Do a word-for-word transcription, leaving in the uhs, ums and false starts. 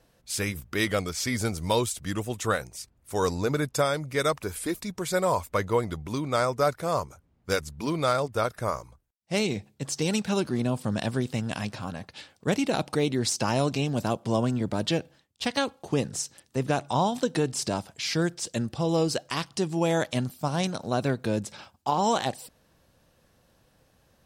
Save big on the season's most beautiful trends. For a limited time, get up to fifty percent off by going to Blue Nile dot com. That's Blue Nile dot com. Hey, it's Danny Pellegrino from Everything Iconic. Ready to upgrade your style game without blowing your budget? Check out Quince. They've got all the good stuff, shirts and polos, activewear, and fine leather goods, all at